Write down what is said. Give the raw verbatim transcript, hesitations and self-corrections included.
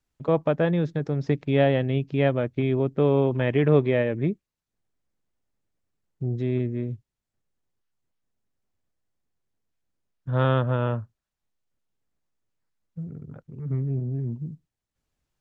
को पता नहीं उसने तुमसे किया या नहीं किया, बाकी वो तो मैरिड हो गया है अभी। जी जी। हाँ हाँ। हम्म,